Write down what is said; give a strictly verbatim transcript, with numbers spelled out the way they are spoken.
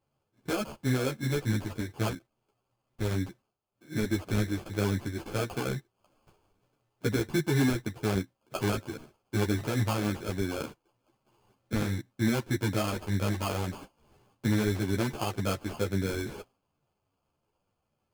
But the people who make the choice select it. You know, there's gun violence everywhere. And you know people die from gun violence. You know, they don't talk about this every day.